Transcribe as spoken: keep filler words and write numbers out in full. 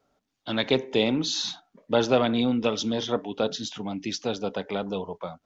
En aquest temps, va esdevenir un dels més reputats instrumentistes de teclat d'Europa.